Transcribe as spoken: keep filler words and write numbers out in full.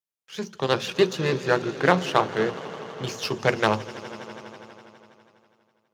Wszystko na świecie jest jak gra w szachy, mistrzu Pernat.